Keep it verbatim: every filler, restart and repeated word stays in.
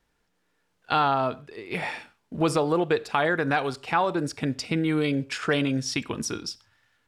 uh, was a little bit tired, and that was Kaladin's continuing training sequences.